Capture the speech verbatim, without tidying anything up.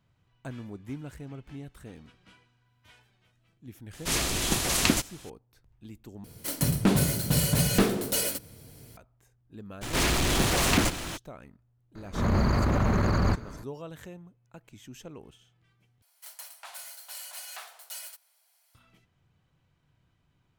אנו מודים לכם על פנייתכם. לפניכם שיחות לתרומה למעלה שתיים להשארה שנחזור עליכם הקישו שלוש.